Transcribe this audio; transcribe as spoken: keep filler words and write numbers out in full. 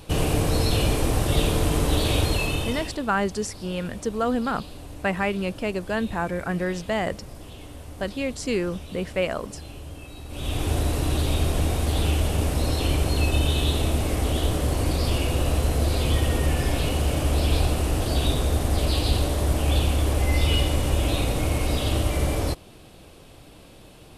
They next devised a scheme to blow him up by hiding a keg of gunpowder under his bed. But here too, they failed.